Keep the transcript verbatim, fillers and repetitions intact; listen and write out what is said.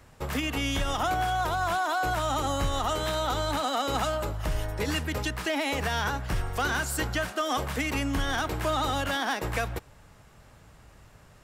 फिर दिल विच तेरा वास जदों फिर ना पौरा कब